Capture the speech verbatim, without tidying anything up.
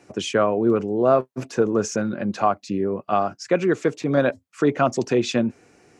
the show. We would love to listen and talk to you. Uh, schedule your fifteen minute free consultation